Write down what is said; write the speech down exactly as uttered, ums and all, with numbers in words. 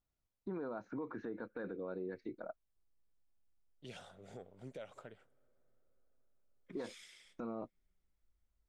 キムはすごく生活態度が悪いらしいから。いや、もう見たらわかるよ。いや、その、